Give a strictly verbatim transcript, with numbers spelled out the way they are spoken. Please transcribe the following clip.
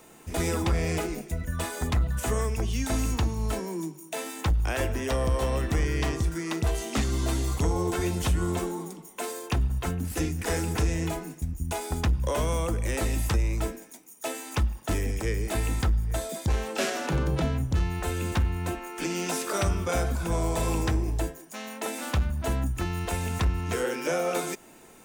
me away from you. I'll be always with you, going through thick and thin, or anything, yeah. Please come back home. Your love